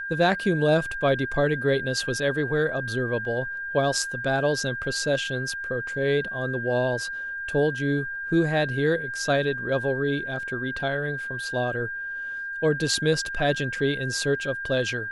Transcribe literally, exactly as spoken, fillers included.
The vacuum left by departed greatness was everywhere observable, whilst the battles and processions portrayed on the walls told you who had here excited revelry after retiring from slaughter, or dismissed pageantry in search of pleasure.